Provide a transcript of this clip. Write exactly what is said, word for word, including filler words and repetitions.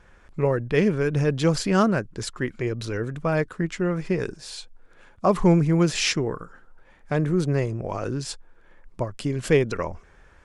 Lord David had Josiana discreetly observed by a creature of his, of whom he was sure, and whose name was Barkilphedro.